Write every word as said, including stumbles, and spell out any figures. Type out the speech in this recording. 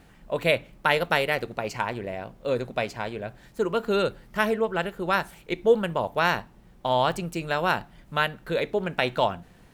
โอเคไปก็ไปได้แต่กูไปช้าอยู่แล้วเออแต่กูไปช้าอยู่แล้วสรุปก็คือถ้าให้รวบรัดก็คือว่าไอ้ปุ้มมันบอกว่าอ๋อจริงๆแล้วว่ามันคือไอ้ปุ้มมันไปก่อน